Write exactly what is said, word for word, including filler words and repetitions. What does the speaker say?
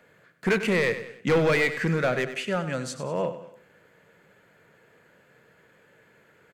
그렇게 여호와의 그늘 아래 피하면서